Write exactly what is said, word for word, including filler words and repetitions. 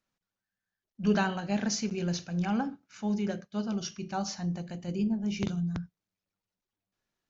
Durant la Guerra Civil espanyola fou director de l'Hospital Santa Caterina de Girona.